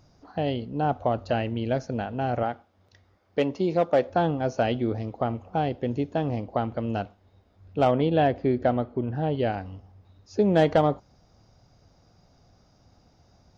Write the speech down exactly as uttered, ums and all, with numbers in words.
ให้น่าพอใจมีลักษณะน่ารักเป็นที่เข้าไปตั้งอาศัยอยู่แห่งความใคร่เป็นที่ตั้งแห่งความกำหนัดเหล่านี้แลคือกามคุณห้าอย่างซึ่งในกาม